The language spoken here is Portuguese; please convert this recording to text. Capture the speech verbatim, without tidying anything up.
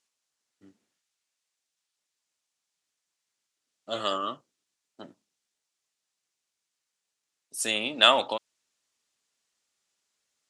Hum. Aham. Hum. Sim, não, com